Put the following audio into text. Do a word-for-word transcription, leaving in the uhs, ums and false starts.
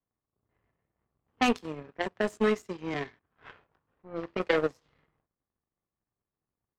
Thank you. That, that's nice to hear. I think I was